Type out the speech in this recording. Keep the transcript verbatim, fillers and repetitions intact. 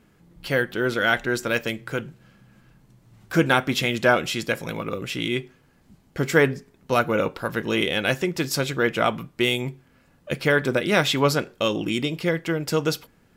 characters or actors that I think could could not be changed out, and she's definitely one of them. She portrayed Black Widow perfectly, and I think did such a great job of being a character that, yeah, she wasn't a leading character until this point,